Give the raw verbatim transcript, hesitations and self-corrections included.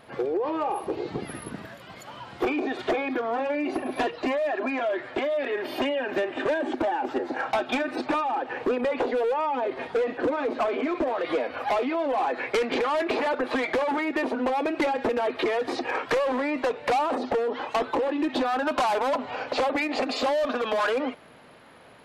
Love. Jesus came to raise the dead. We are dead in sins and trespasses against God. He makes you alive in Christ. Are you born again? Are you alive? In John chapter three, go read this with mom and dad tonight, kids. Go read the gospel according to John in the Bible. Start reading some Psalms in the morning.